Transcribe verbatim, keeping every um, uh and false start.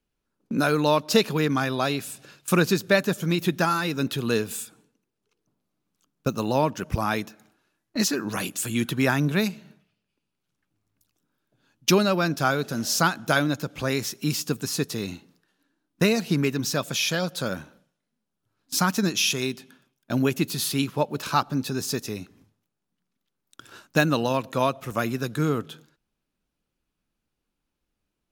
Now, Lord, take away my life, for it is better for me to die than to live." But the Lord replied, "Is it right for you to be angry?" Jonah went out and sat down at a place east of the city. There he made himself a shelter, sat in its shade, and waited to see what would happen to the city. Then the Lord God provided a gourd